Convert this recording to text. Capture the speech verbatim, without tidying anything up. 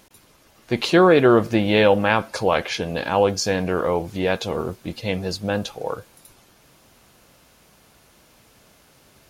The curator of the Yale map collection, Alexander O. Vietor, became his mentor.